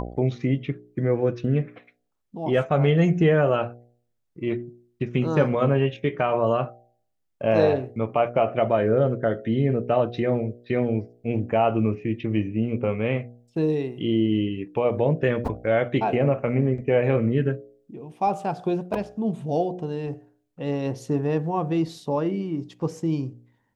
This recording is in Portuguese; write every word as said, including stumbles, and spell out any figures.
com um sítio que meu avô tinha, e a Nossa. família inteira lá. E de fim de Ah, semana a gente ficava lá. É, sei. meu pai ficava trabalhando, carpindo e tal, tinha, um, tinha uns, uns gado no sítio vizinho também. Sei. E, pô, é bom tempo. Eu era Cara, pequeno, a família inteira reunida. eu falo assim, as coisas parecem que não voltam, né? É, você vive uma vez só e, tipo assim.